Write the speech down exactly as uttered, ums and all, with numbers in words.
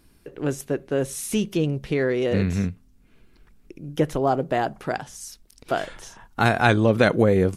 was that the seeking period mm-hmm. gets a lot of bad press. But I, I love that way of